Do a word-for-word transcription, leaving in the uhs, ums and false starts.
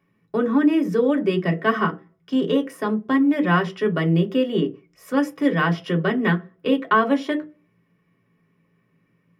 उन्होंने जोर देकर कहा कि एक संपन्न राष्ट्र बनने के लिए स्वस्थ राष्ट्र बनना एक आवश्यक